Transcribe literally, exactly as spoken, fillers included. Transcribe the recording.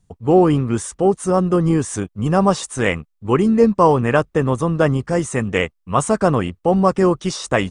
ボーイングスポーツ&ニュースに生出演、五輪連覇を狙って臨んだにかい戦で、まさかの一本負けを喫した